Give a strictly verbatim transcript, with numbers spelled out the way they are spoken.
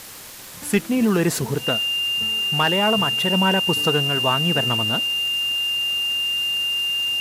സിഡ്നിയിലുള്ളൊരു സുഹൃത്ത് മലയാളം അക്ഷരമാല പുസ്തകങ്ങൾ വാങ്ങി വരണമെന്ന്